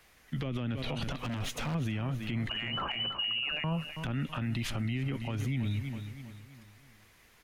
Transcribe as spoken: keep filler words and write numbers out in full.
Über seine Über Tochter seine Anastasia ging dann an die Familie Orsini.